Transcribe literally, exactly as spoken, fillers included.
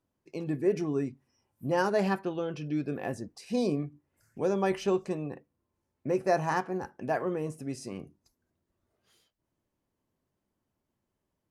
individually. Now they have to learn to do them as a team. Whether Mike Schill can make that happen, that remains to be seen.